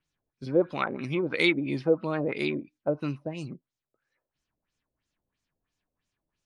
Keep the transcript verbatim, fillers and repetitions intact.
Ziplining. He was eighty. He's ziplined at eighty. That's insane.